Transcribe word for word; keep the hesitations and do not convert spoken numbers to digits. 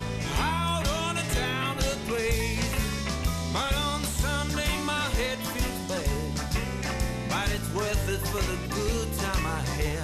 Out on a town to play, but on Sunday my head feels bad, but it's worth it for the good time I had.